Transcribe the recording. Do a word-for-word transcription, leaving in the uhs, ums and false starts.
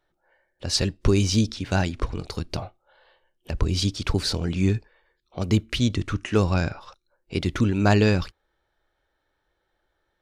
La seule poésie qui vaille pour notre temps, la poésie qui trouve son lieu en dépit de toute l'horreur et de tout le malheur